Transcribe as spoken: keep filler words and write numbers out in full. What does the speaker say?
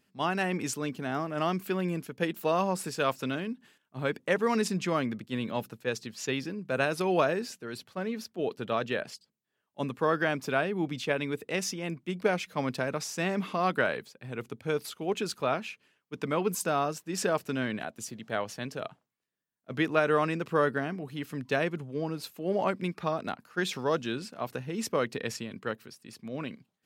My name is Lincoln Allen and I'm filling in for Pete Flyhouse this afternoon. I hope everyone is enjoying the beginning of the festive season, but as always, there is plenty of sport to digest. On the program today, we'll be chatting with S E N Big Bash commentator Sam Hargraves ahead of the Perth Scorchers clash with the Melbourne Stars this afternoon at the City Power Centre. A bit later on in the program, we'll hear from David Warner's former opening partner, Chris Rogers, after he spoke to S E N Breakfast this morning.